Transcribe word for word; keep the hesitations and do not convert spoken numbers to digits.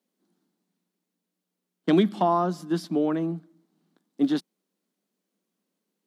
Can we pause this morning and just